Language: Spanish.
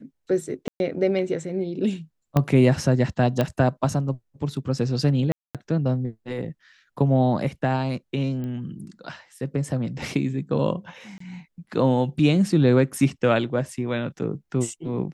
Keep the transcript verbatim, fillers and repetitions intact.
pues eh, tiene demencia senil. Ok, ya está, ya está, ya está pasando por su proceso senil, exacto, en donde eh, como está en ah, ese pensamiento que dice como, como pienso y luego existo, algo así. Bueno, tú, tú, Sí, tú